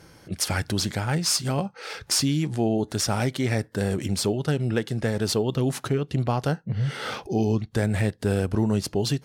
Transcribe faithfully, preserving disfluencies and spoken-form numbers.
zweitausendeins, ja, gsi, wo der Seigi hat äh, im Soda, im legendären Soda aufgehört im Baden. Mhm. Und dann hat äh, Bruno Esposito